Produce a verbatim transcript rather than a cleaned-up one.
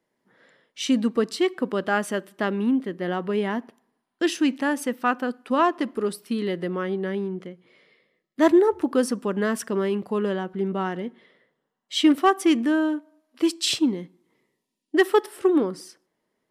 Și după ce căpătase atâta minte de la băiat, își uitase fata toate prostiile de mai înainte, dar n-apucă să pornească mai încolo la plimbare și în față îi dă de cine? De făt frumos.